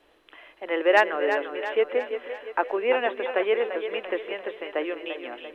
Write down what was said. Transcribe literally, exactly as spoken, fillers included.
En el verano de dos mil siete acudieron a estos talleres dos mil trescientos treinta y uno niños,